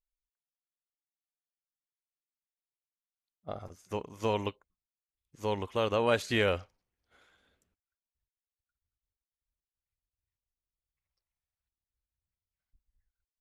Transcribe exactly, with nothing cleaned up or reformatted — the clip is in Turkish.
Aa, zo- zorluk zorluklar da başlıyor.